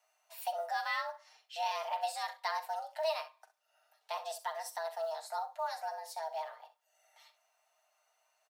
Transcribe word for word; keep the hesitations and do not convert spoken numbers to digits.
fingoval, že je revizor telefonních linek. Tehdy spadl z telefonního sloupu a zlomil si obě nohy.